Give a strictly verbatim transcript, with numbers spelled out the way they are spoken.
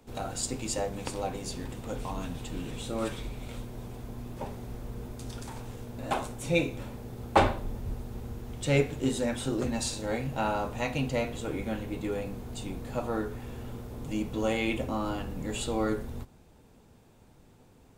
uh, sticky side makes it a lot easier to put on to your sword. Now, tape. Tape is absolutely necessary. Uh, packing tape is what you're going to be doing to cover the blade on your sword